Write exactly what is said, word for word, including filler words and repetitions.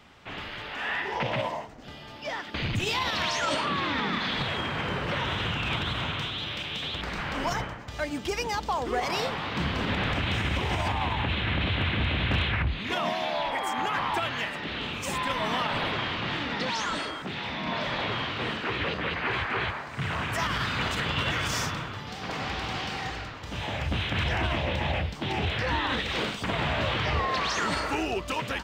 What? Are you giving up already? No! It's not done yet! He's still alive! You fool! Don't take